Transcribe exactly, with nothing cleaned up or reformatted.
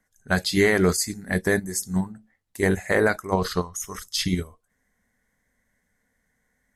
La ĉielo sin etendis nun kiel hela kloŝo sur ĉio.